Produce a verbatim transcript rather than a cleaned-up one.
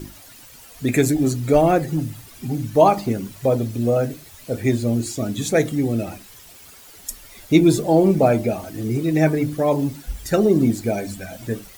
because it was God who, who bought him by the blood of his own son, just like you and I. He was owned by God, and he didn't have any problem telling these guys that, that